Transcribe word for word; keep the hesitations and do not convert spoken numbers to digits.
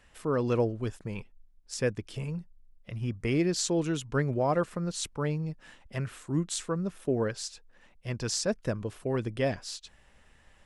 for a little with me," said the king, and he bade his soldiers bring water from the spring and fruits from the forest, and to set them before the guest.